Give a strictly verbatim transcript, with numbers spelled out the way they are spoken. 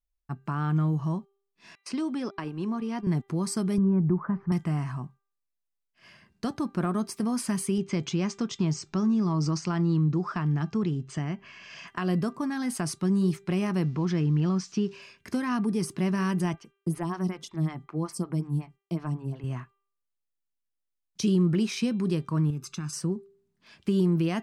a Pánovho sľúbil aj mimoriadne pôsobenie Ducha Svätého. Toto proroctvo sa síce čiastočne splnilo zoslaním ducha na Turíce, ale dokonale sa splní v prejave Božej milosti, ktorá bude sprevádzať záverečné pôsobenie evanjelia. Čím bližšie bude koniec času, tým viac